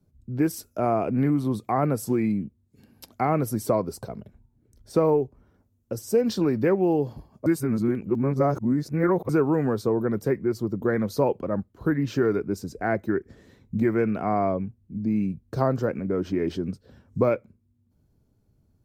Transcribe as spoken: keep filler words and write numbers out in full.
this uh, news was honestly, I honestly saw this coming. So essentially there will, this is a rumor, so we're going to take this with a grain of salt, but I'm pretty sure that this is accurate given um, the contract negotiations. But